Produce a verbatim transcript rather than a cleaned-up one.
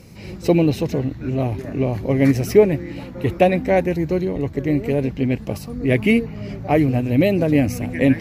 Somos nosotros la, las organizaciones que están en cada territorio los que tienen que dar el primer paso. Y aquí hay una tremenda alianza entre